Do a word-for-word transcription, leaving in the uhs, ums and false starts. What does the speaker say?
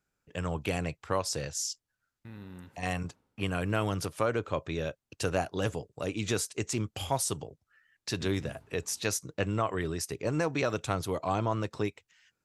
an organic process. Mm. And, you know, no one's a photocopier to that level. Like you just, it's impossible to do that. It's just not realistic. And there'll be other times where I'm on the click,